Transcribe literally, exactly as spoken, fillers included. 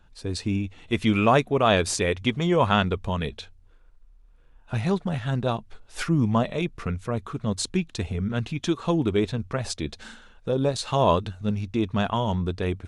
says he, if you like what I have said, give me your hand upon it. I held my hand up through my apron, for I could not speak to him, and he took hold of it and pressed it, though less hard than he did my arm the day before.